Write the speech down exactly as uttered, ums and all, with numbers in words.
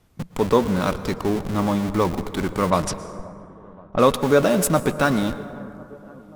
podobny artykuł na moim blogu, który prowadzę. Ale odpowiadając na pytanie,